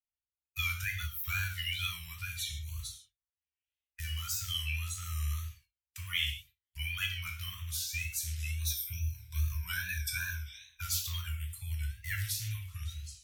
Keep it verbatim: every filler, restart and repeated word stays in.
I think like five years old, I think she was. And my son was uh three. Or maybe my daughter was six and he was four. But around that time, I started recording every single Christmas.